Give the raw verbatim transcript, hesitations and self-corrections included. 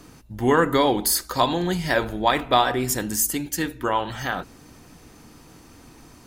Boer goats commonly have white bodies and distinctive brown heads.